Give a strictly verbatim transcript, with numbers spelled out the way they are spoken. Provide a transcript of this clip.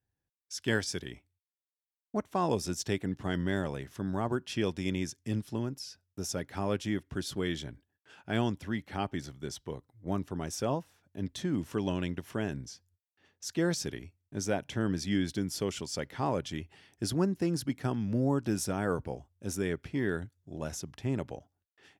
Scarcity. What follows is taken primarily from Robert Cialdini's Influence, The Psychology of Persuasion. I own three copies of this book, one for myself and two for loaning to friends. Scarcity, as that term is used in social psychology, is when things become more desirable as they appear less obtainable.